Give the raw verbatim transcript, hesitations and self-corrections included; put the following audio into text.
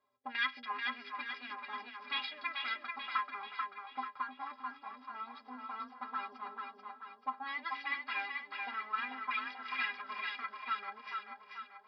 National Institute stationed in tropical coverage, with corporate assistants ranged themselves behind him, to blur the faint air that a line of rays was sent over the short comments.